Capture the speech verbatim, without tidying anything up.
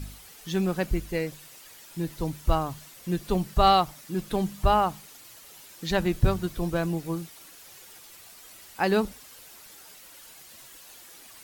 Je me répétais « Ne tombe pas, ne tombe pas, ne tombe pas !» J'avais peur de tomber amoureux. Alors,